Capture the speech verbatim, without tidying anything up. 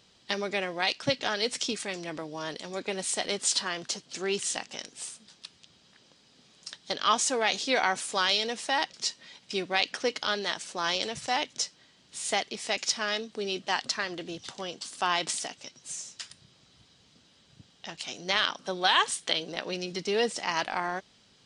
And we're going to right click on its keyframe number one, and we're going to set its time to three seconds. And also right here, our fly-in effect, if you right click on that fly-in effect, set effect time, we need that time to be zero point five seconds. Okay, now the last thing that we need to do is add our